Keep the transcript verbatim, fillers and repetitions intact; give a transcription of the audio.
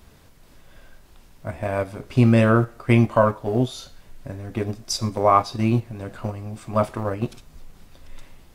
I have a P emitter creating particles, and they're getting some velocity, and they're going from left to right.